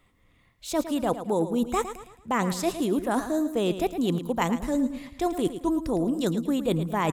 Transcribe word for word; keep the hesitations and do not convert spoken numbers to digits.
Sau khi đọc bộ quy tắc, bạn sẽ hiểu rõ hơn về trách nhiệm của bản thân trong việc tuân thủ những quy định và